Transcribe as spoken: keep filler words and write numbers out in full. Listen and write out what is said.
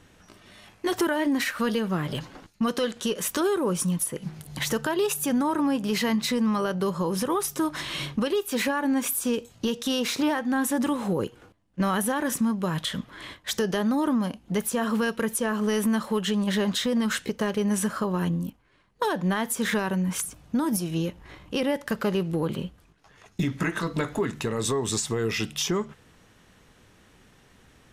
Натуральна ж хвалявалі. Мо толькі з той розніцай, што калісьці нормай для жанчын маладога ўзросту былі цяжарнасці, якія ішлі адна за другой. Ну а зараз мы бачым, што да нормы дацягвае працяглае знаходжанне жанчыны ў шпіталі на захаванні. Ну адна цяжарнасць, ну дзве, і рэдка калі болей. І прыкладна колькі разоў за сваё жыццё